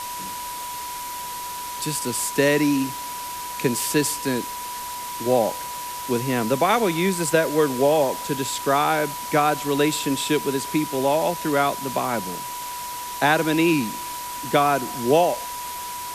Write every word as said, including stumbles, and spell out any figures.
Just a steady, consistent walk with him. The Bible uses that word walk to describe God's relationship with his people all throughout the Bible. Adam and Eve, God walked